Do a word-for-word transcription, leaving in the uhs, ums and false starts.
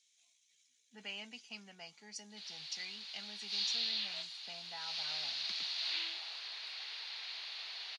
The band became the Makers and the Gentry and was eventually renamed Spandau Ballet.